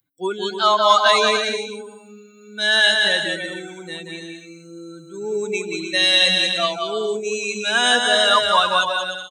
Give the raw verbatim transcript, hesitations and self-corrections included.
قل أرأيتم ما تدعون من دون الله أروني ماذا خلق